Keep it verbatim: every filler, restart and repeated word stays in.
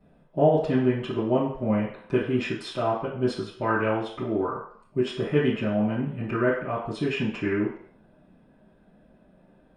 all tending to the one point that he should stop at Missus Bardell's door, which the heavy gentleman, in direct opposition to